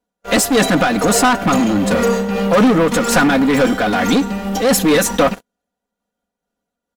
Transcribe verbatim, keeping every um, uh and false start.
SBS नेपालीको साथमा हुनुहुन्छ। अरू रोचक सामग्रीहरूका लागि एसबीएस डट